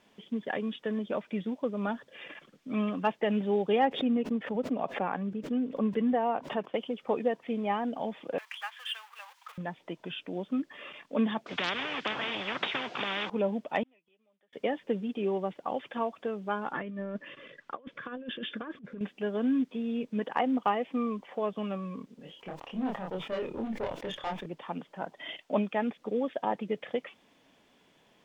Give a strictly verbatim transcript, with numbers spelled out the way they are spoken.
Ich mich eigenständig auf die Suche gemacht, was denn so Reha-Kliniken für Rückenopfer anbieten und bin da tatsächlich vor über zehn Jahren auf äh, klassische Hula-Hoop-Gymnastik gestoßen und habe dann bei YouTube mal Hula-Hoop eingegeben und das erste Video, was auftauchte, war eine australische Straßenkünstlerin, die mit einem Reifen vor so einem, ich glaube, Kinderkarussell irgendwo auf der Straße getanzt hat und ganz großartige Tricks